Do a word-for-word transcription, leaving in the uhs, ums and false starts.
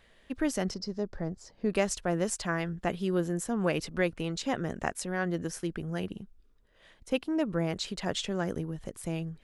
He presented to the prince, who guessed by this time that he was in some way to break the enchantment that surrounded the sleeping lady. Taking the branch, he touched her lightly with it, saying,